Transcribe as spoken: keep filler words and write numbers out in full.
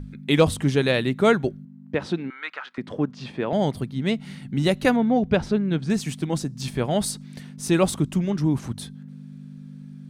Et lorsque j'allais à l'école, bon, personne ne m'aimait car j'étais trop différent, entre guillemets, mais il n'y a qu'un moment où personne ne faisait justement cette différence, c'est lorsque tout le monde jouait au foot.